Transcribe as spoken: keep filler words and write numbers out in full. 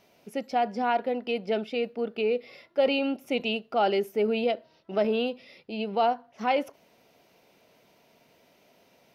शिक्षा झारखंड के जमशेदपुर के करीम सिटी कॉलेज से हुई है। वहीं वह हाई